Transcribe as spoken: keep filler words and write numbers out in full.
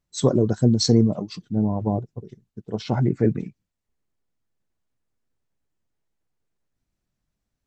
سواء لو دخلنا سينما او شفناه مع بعض. طب إيه؟ بترشح لي فيلم ايه؟